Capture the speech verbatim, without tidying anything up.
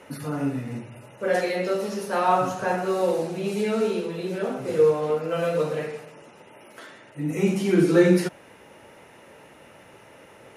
Por aquel entonces estaba buscando un vídeo y un libro, pero no lo encontré. And eight years later,